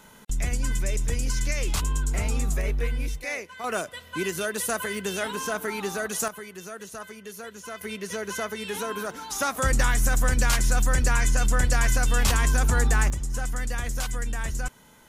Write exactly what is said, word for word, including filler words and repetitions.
And you vape and you skate. And you vape and you skate. Hold up. You deserve to suffer. You deserve to suffer. You deserve to suffer. You deserve to suffer. You deserve to suffer. You deserve to suffer. You deserve to suffer. Suffer and die. Suffer and die. Suffer and die. Suffer and die. Suffer and die. Suffer and die. Suffer and die. Suffer and die. Suffer and die.